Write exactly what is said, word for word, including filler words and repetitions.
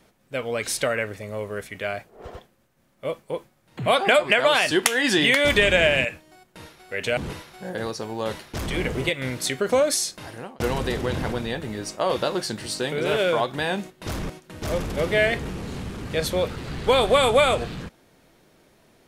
that will like start everything over if you die. Oh, oh, oh, no, never mind. Super easy. You did it. Great job. All right, let's have a look. Dude, are we getting super close? I don't know. I don't know what the, when, when the ending is. Oh, that looks interesting. Is that a frogman? Oh, okay. Guess we'll... Whoa, whoa, whoa!